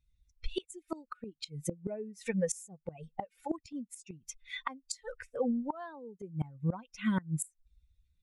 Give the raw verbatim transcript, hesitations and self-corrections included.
Pitiful creatures arose from the subway at fourteenth Street and took the world in their right hands.